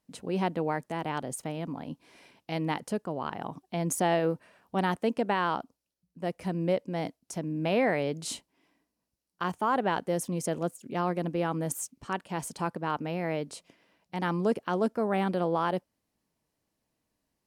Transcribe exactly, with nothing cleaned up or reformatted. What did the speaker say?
We had to work that out as family, and that took a while. And so when I think about the commitment to marriage, I thought about this when you said, let's, y'all are going to be on this podcast to talk about marriage. And I'm look, I look around at a lot of